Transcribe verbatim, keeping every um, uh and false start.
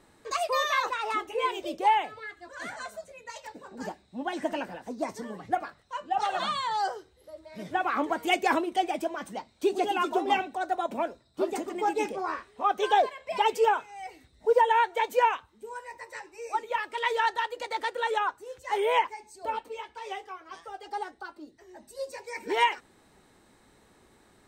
mobile कत लखला भैया छ मोबाइल लबा लबा लबा लबा हम बतिया के हम निकल जाय छ माछ ले ठीक है तुमले हम क देबा फोन ठीक है हां ठीक है जाय छिया बुझल आप जाय छिया जोरे त जल्दी ओलिया के लइया दादी के देखत लइया अरे टापी आता है कौन अब तो देखल टापी ठीक है देख ले